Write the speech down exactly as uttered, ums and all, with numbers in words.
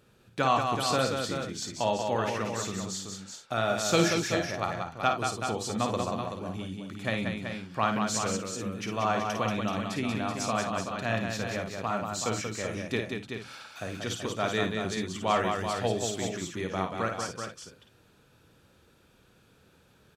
Dark absurdities of Boris Johnson's uh, social care plan. That was, of course, another lump when he became Prime Minister in July twenty nineteen. Outside Number ten, he said he had a plan for social care. He did. Uh, he just put that in because he was worried his whole speech would be about Brexit.